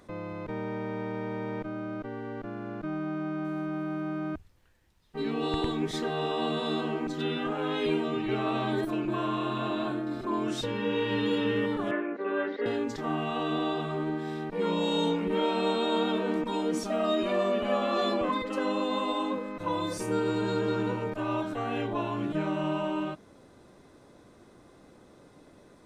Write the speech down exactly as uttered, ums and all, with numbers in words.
永生之爱永远丰满，不是很多深长，永远共享，永远无争，好似大海汪洋。